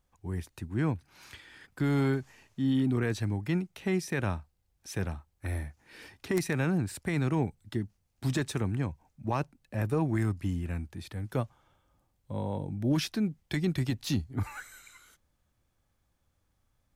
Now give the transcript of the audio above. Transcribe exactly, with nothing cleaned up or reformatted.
오에스티고요. 그 이 노래 제목인 케이세라 세라. 예. 케이세라는 스페인어로 이렇게 부제처럼요. Whatever will be라는 뜻이라. 그러니까 어, 무엇이든 되긴 되겠지.